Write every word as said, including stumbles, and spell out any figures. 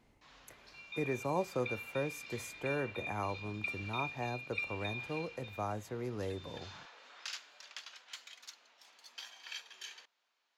It is also the first Disturbed album to not have the Parental Advisory label.